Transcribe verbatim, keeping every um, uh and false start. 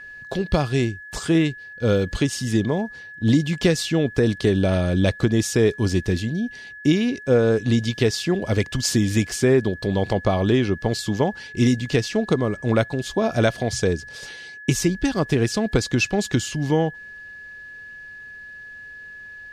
comparer très euh, précisément l'éducation telle qu'elle la, la connaissait aux États-Unis et euh, l'éducation avec tous ces excès dont on entend parler, je pense souvent, et l'éducation comme on la conçoit à la française. Et c'est hyper intéressant parce que je pense que souvent